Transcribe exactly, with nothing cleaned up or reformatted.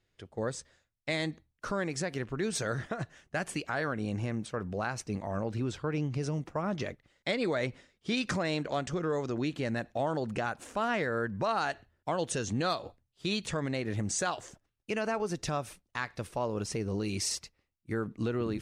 of course, and current executive producer. That's the irony in him sort of blasting Arnold. He was hurting his own project. Anyway, he claimed on Twitter over the weekend that Arnold got fired, but Arnold says no, he terminated himself. You know, that was a tough act to follow, to say the least. You're literally